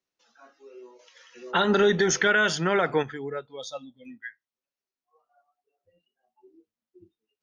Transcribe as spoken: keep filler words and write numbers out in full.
Android euskaraz nola konfiguratu azalduko nuke?